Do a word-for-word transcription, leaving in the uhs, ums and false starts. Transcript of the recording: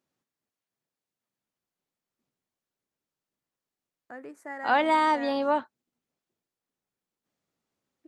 Hola, Sara. Hola, bien, ¿y vos?